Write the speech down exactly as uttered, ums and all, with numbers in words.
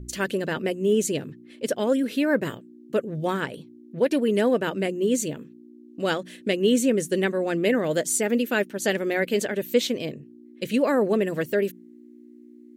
It's talking about magnesium. It's all you hear about. But why? What do we know about magnesium? Well, magnesium is the number one mineral that seventy-five percent of Americans are deficient in. If you are a woman over thirty...